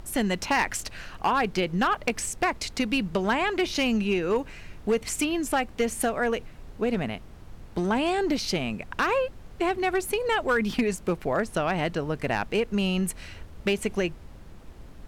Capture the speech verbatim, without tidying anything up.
In the text, I did not expect to be blandishing you with scenes like this so early. Wait a minute. Blandishing. I have never seen that word used before, so I had to look it up. It means basically